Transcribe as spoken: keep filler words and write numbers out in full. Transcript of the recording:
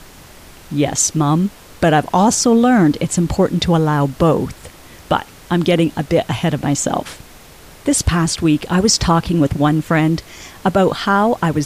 Yes, Mum, but I've also learned it's important to allow both. But I'm getting a bit ahead of myself. This past week, I was talking with one friend about how I was